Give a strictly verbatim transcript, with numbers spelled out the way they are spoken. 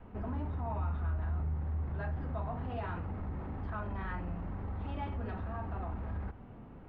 มันก็ไม่พอค่ะแล้วแล้วคือปอก็พยายามทำงานให้ได้คุณภาพตลอดนะ